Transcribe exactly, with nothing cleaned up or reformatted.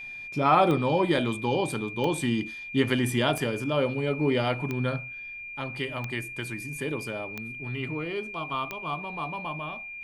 Claro, no, y a los dos, a los dos, y, y en felicidad, si a veces la veo muy agobiada con una, aunque, aunque te soy sincero, o sea, un, un hijo es mamá, mamá, mamá, mamá, mamá,